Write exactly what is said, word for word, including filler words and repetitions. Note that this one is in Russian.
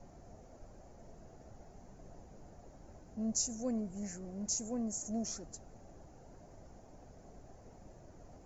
Ничего не вижу, ничего не слушать.